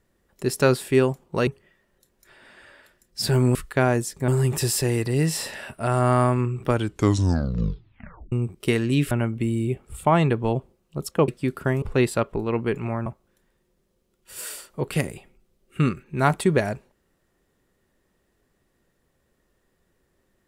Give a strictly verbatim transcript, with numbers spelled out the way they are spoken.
This does feel like some guy's going to say it is, um, but it doesn't. Kiev gonna be findable. Let's go pick Ukraine place up a little bit more now. Okay, hmm, not too bad.